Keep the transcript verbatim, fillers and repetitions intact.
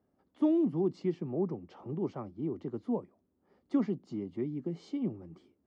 宗族其实某种程度上也有这个作用，就是解决一个信用问题。